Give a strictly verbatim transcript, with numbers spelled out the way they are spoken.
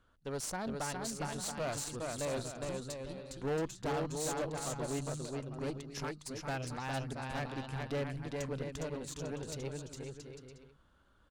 There are sandbanks interspersed with layers of peat, brought down swept by the wind, by the wind, great tracts of barren land, apparently condemned to an eternal sterility.